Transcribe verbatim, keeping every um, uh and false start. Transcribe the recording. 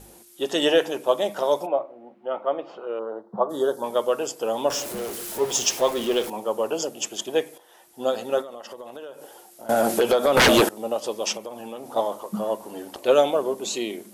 Եթե երեք լիր փակենք, քաղաքում միանգամից փակը երեք մանկաբարձ դրա համար որովհետեւ չփակը երեք մանկաբարձ, ինչպես գիտեք, հիմնական աշխատանքները պետական եւ մնացած աշխատանքները հիմնականում քաղաքում են։ Դրա համար որպեսզի